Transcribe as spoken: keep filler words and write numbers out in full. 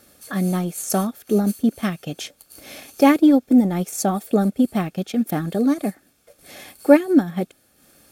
A nice, soft, lumpy package. Daddy opened the nice, soft, lumpy package and found a letter. Grandma had